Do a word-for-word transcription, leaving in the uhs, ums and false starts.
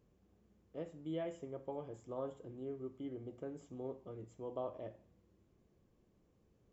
S B I Singapore has launched a new rupee remittance mode on its mobile app